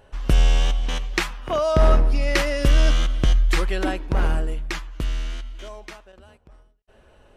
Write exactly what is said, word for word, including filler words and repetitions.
Oh yeah, twerk it like Miley. Don't pop it like